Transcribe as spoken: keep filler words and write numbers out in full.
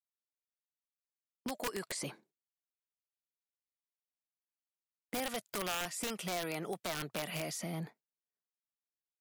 Luku yksi. Tervetuloa Sinclairien upeaan perheeseen.